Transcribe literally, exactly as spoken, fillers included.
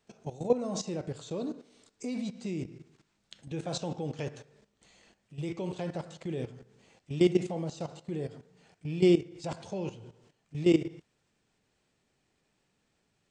relancer la personne, éviter de façon concrète les contraintes articulaires, les déformations articulaires, les arthroses, les